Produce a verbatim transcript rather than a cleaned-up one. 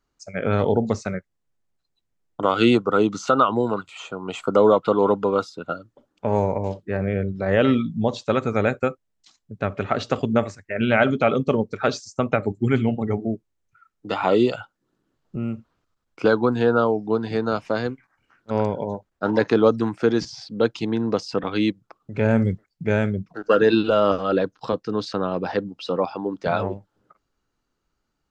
سنة آه، اوروبا السنه دي. رهيب رهيب السنة عموما، مش مش في دوري أبطال أوروبا بس، فاهم. اه اه يعني العيال ماتش ثلاثة ثلاثة، انت ما بتلحقش تاخد نفسك، يعني العيال بتاع الانتر ما بتلحقش تستمتع بالجول اللي هم جابوه. دي حقيقة. امم تلاقي جون هنا وجون هنا، فاهم. اه اه عندك الواد دومفيرس باك يمين بس رهيب. جامد جامد. باريلا لعيب خط نص، أنا بحبه بصراحة، ممتع أوي. اه